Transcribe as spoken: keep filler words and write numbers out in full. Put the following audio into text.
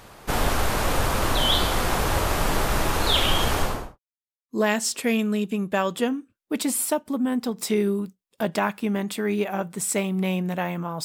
Last Train Leaving Belgium, which is supplemental to a documentary of the same name that I am also